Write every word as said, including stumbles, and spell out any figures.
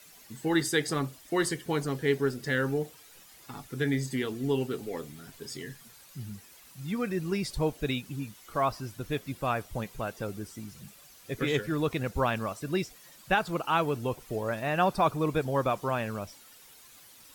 forty-six on forty-six points on paper isn't terrible, uh, but there needs to be a little bit more than that this year. Mm-hmm. You would at least hope that he, he crosses the fifty-five point plateau this season. If, you, sure. if you're looking at Bryan Rust, at least that's what I would look for. And I'll talk a little bit more about Bryan Rust